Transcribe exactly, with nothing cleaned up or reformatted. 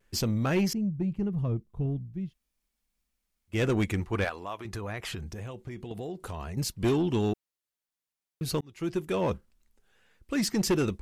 this amazing beacon of hope called Vision. Together we can put our love into action to help people of all kinds build or on the truth of God. Please consider the